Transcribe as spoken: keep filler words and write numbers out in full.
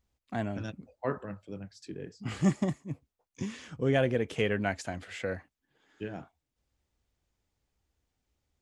I know. And then heartburn for the next two days. We got to get it catered next time for sure. Yeah.